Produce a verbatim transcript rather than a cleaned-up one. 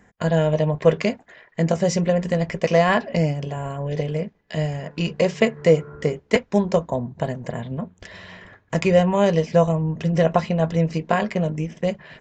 Ahora veremos por qué. Entonces simplemente tienes que teclear eh, la U R L eh, i f t t t punto com para entrar, ¿no? Aquí vemos el eslogan de la página principal que nos dice